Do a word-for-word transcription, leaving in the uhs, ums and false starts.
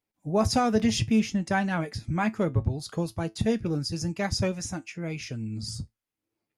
What are the distribution and dynamics of microbubbles caused by turbulences and gas oversaturations?